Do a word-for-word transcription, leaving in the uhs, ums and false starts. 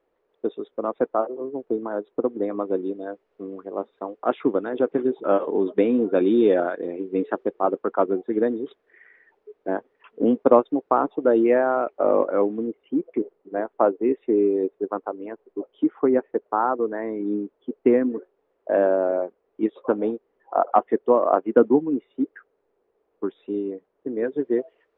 as pessoas que foram afetadas não têm maiores problemas ali, né, com relação à chuva, né? Já teve uh, os bens ali, a, a residência afetada por causa desse granizo, né? Um próximo passo daí é, a, a, é o município, né, fazer esse, esse levantamento do que foi afetado, né, e em que termos uh, isso também uh, afetou a vida do município por si, si mesmo, e ver